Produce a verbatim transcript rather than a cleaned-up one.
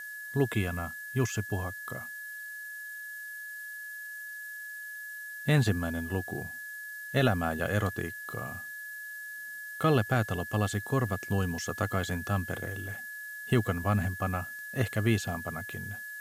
Lukijana Jussi Puhakka. Ensimmäinen luku. Elämää ja erotiikkaa. Kalle Päätalo palasi korvat luimussa takaisin Tampereelle, hiukan vanhempana, ehkä viisaampanakin.